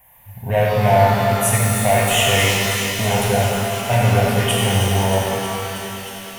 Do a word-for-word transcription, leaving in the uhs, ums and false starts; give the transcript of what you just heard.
Red lamp that signifies shade, water, and the refuge from the war.